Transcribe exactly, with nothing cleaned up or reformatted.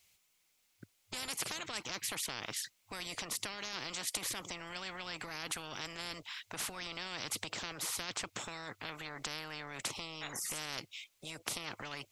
Yeah, and it's kind of like exercise, where you can start out and just do something really, really gradual, and then before you know it, it's become such a part of your daily routine that you can't really